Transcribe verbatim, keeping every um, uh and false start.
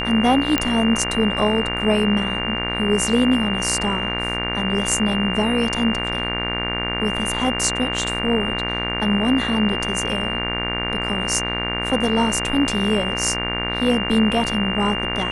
And then he turned to an old grey man who was leaning on a staff and listening very attentively, with his head stretched forward and one hand at his ear, because for the last twenty years he had been getting rather deaf.